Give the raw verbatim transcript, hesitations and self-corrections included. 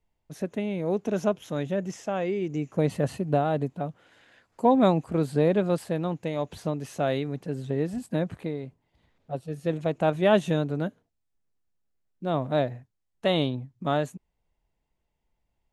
você tem outras opções, né? De sair, de conhecer a cidade e tal. Como é um cruzeiro, você não tem a opção de sair muitas vezes, né? Porque às vezes ele vai estar viajando, né? Não, é. Tem, mas